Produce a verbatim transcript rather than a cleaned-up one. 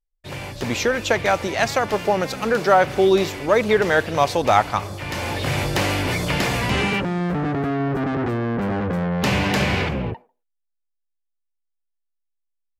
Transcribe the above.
So be sure to check out the S R Performance underdrive pulleys right here at American Muscle dot com.